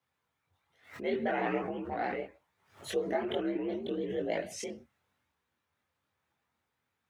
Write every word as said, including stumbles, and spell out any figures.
Nel brano compare soltanto nel metodo in reverse.